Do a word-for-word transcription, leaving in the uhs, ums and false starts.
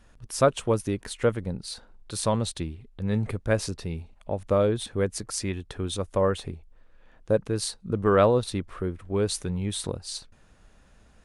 But such was the extravagance, dishonesty, and incapacity of those who had succeeded to his authority, that this liberality proved worse than useless.